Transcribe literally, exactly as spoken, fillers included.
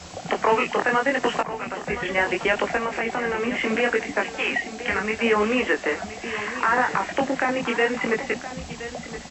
Το, πρόβλημα, το θέμα δεν είναι πώς θα προκαταστήσεις μια αδικία, το θέμα θα ήταν να μην συμβεί από εξ αρχής και να μην διαιωνίζεται. Άρα αυτό που κάνει η κυβέρνηση με τις